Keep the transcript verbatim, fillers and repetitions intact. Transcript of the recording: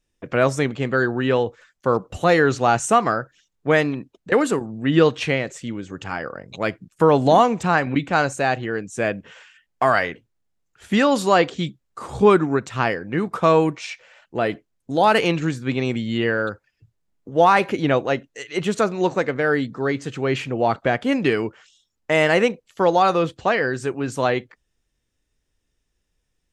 but I also think it became very real for players last summer when there was a real chance he was retiring. Like for a long time, we kind of sat here and said, all right, feels like he could retire. New coach, like a lot of injuries at the beginning of the year. Why could, you know, like it just doesn't look like a very great situation to walk back into. And I think for a lot of those players, it was like,